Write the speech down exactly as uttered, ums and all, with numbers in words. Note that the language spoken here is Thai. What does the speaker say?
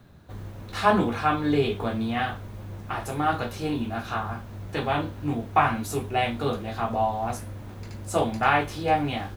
ถ้าหนูทำเลทกว่านี้อาจจะมากกว่าเที่ยงอีกนะคะแต่ว่าหนูปั่นสุดแรงเกิดเลยค่ะบอสส่งได้เที่ยงเนี่ย